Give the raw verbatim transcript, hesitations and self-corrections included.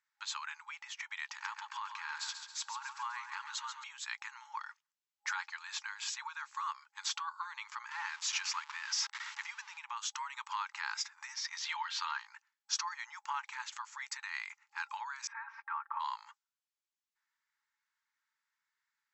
episode, and we distribute it to Apple Podcasts, Spotify, Amazon Music, and more. Track your listeners, see where they're from, and start earning from ads just like this. If you've been thinking about starting a podcast, this is your sign. Start your new podcast for free today at R S S dot com.